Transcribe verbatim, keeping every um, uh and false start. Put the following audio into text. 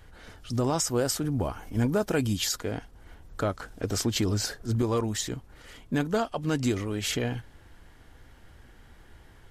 ждала своя судьба. Иногда трагическая, как это случилось с Беларусью, иногда обнадеживающая,